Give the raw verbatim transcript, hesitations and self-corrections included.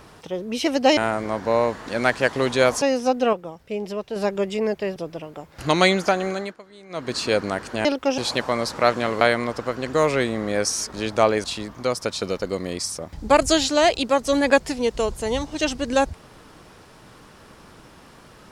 Mi się wydaje... A, no bo jednak jak ludzie... To jest za drogo. pięć złotych za godzinę to jest za drogo. No moim zdaniem no nie powinno być jednak, nie? Tylko, że... Gdzieś niepełnosprawni albo no to pewnie gorzej im jest gdzieś dalej ci dostać się do tego miejsca. Bardzo źle i bardzo negatywnie to oceniam, chociażby dla